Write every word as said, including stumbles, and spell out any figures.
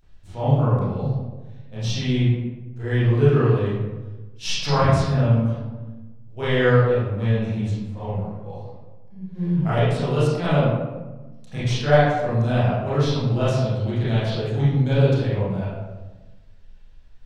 vulnerable, and she very literally strikes him where and when he's vulnerable. Mm-hmm. All right, so let's kind of extract from that. What are some lessons we can actually, if we can meditate on that?